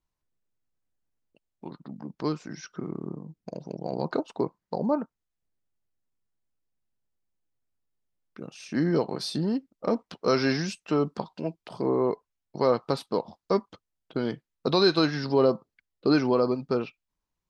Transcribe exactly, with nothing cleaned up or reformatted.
Bon, je double pas, c'est juste que on on va en vacances, quoi. Normal. Bien sûr, aussi. Hop, ah, j'ai juste, euh, par contre, euh, voilà, passeport. Hop, tenez. Attendez, attendez, je vois la... Attendez, je vois la bonne page.